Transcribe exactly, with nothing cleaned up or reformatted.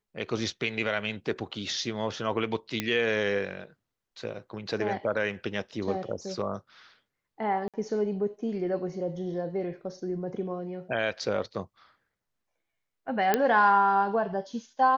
e così spendi veramente pochissimo, se no con le bottiglie cioè, comincia a Eh, diventare impegnativo il certo. prezzo. Eh, anche solo di bottiglie dopo si raggiunge davvero il costo di un matrimonio. Eh, Eh, certo. Vabbè, allora guarda, ci sta,